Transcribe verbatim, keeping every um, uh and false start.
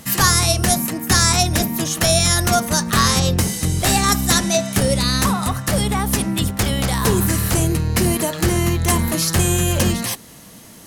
Zwei müssen sein, ist zu schwer nur für ein. Wer sammelt Köder? Och, Köder finde ich blöder. Wieso sind Köder blöder, versteh ich